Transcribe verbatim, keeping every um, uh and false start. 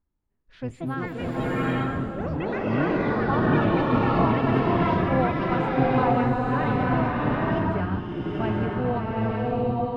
шестнадцать.